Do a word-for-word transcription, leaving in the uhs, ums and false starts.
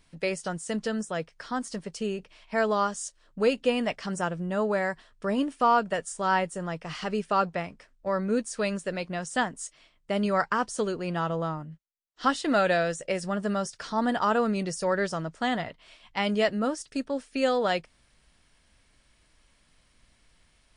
based on symptoms like constant fatigue, hair loss, weight gain that comes out of nowhere, brain fog that slides in like a heavy fog bank, or mood swings that make no sense, then you are absolutely not alone. Hashimoto's is one of the most common autoimmune disorders on the planet, and yet most people feel like